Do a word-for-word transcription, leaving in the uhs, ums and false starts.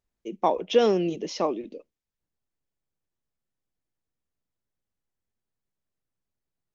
保证你的效率的。